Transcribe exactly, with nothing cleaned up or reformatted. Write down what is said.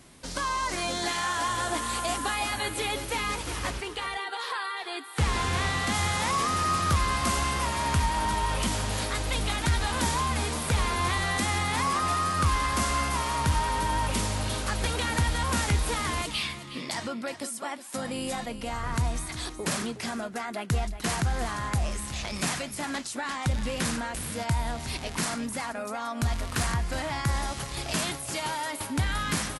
Fall in love. If I ever did that, I think I'd have a heart attack. I think I'd have a heart attack. I think I'd have a heart attack. Never break a sweat for the other guys. When you come around I get paralyzed. And every time I try to be myself, it comes out wrong like a cry for help. It's just not